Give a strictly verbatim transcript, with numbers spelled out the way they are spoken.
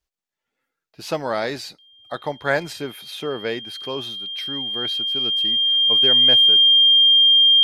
To summarize, our comprehensive survey discloses the true versatility of their method.